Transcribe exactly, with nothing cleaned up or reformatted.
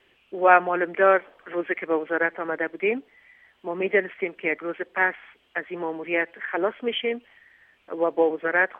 و معلمدار روزی که به وزارت آمده بودیم ما می دانستیم که یک روز پس از این ماموریت خلاص میشیم و با وزارت